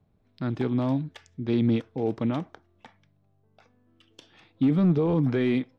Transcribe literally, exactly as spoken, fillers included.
until now. They may open up. Even though they